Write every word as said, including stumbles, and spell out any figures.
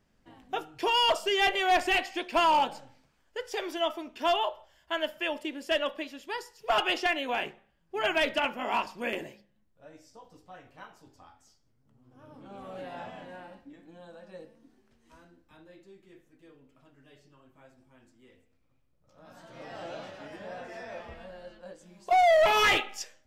Of course the N U S Extra card! The ten percent off from Co-op and the fifty percent off Pizza Express, it's rubbish anyway! What have they done for us, really? They stopped us paying council tax. Oh, oh yeah, yeah, yeah, yeah, they did. And, and they do give the Guild one hundred eighty-nine thousand pounds a year. That's true. Yeah, yeah, yeah. yeah. Uh, Alright!